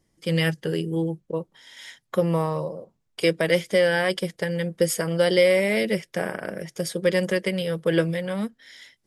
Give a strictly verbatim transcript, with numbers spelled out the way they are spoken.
tiene harto dibujo, como que para esta edad que están empezando a leer está está súper entretenido, por lo menos